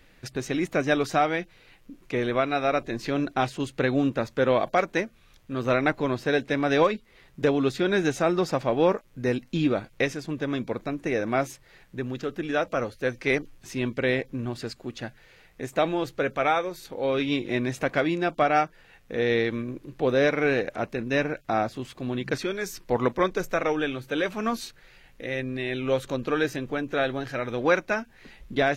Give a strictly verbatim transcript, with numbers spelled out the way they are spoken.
especialistas, ya lo sabe, que le van a dar atención a sus preguntas, pero aparte nos darán a conocer el tema de hoy, devoluciones de saldos a favor del I V A. Ese es un tema importante y además de mucha utilidad para usted que siempre nos escucha. Estamos preparados hoy en esta cabina para eh, poder atender a sus comunicaciones. Por lo pronto está Raúl en los teléfonos. En eh, los controles se encuentra el buen Gerardo Huerta. Ya